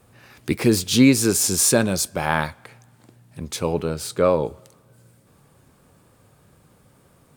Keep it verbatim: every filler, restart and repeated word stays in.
because Jesus has sent us back and told us, go.